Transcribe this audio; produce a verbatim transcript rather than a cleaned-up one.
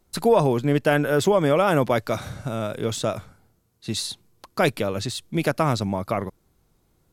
Se kuohuus, nimittäin Suomi ei ole ainoa paikka, jossa siis kaikkialla, siis mikä tahansa maa karko.